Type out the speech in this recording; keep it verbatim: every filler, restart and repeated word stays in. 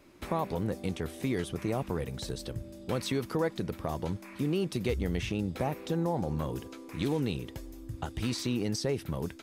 problem that interferes with the operating system. Once you have corrected the problem, you need to get your machine back to normal mode. You will need a P C in safe mode,